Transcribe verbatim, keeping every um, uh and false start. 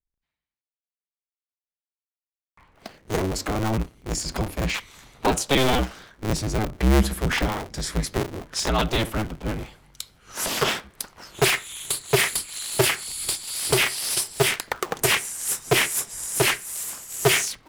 Yeah, what's going on? This is Goldfish. That's Dino. This is a beautiful shout to Swiss Beetroot. It's an idea for everybody.